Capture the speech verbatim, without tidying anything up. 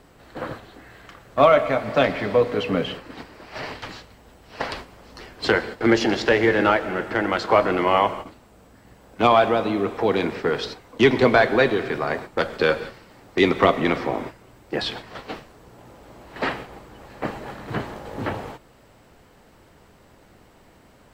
All right, Captain, thanks. You're both dismissed. Sir, permission to stay here tonight and return to my squadron tomorrow? No, I'd rather you report in first. You can come back later if you like, but uh, be in the proper uniform. Yes, sir.